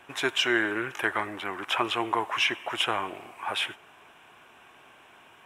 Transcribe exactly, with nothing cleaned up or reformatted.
번째 주일 대강자 우리 찬송가 구십구 장 하실